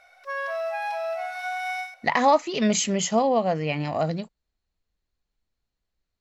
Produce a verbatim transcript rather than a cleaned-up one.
لا هو في، مش مش هو غز- يعني هو اغانيه